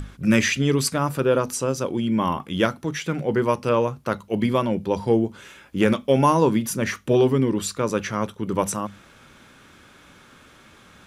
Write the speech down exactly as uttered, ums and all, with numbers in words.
Dnešní Ruská federace zaujímá jak počtem obyvatel, tak obývanou plochou jen o málo víc než polovinu Ruska začátku dvacátého